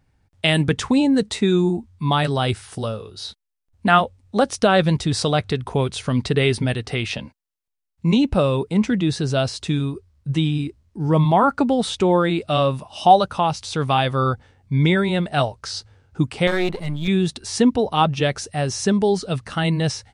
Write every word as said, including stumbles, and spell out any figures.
And between the two, my life flows. Now, let's dive into selected quotes from today's meditation. Nepo introduces us to the remarkable story of Holocaust survivor Miriam Elkes, who carried and used simple objects as symbols of kindness